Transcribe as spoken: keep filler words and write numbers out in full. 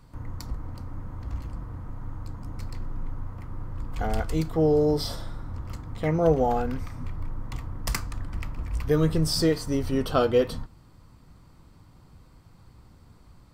uh, equals camera one. Then we can set the view target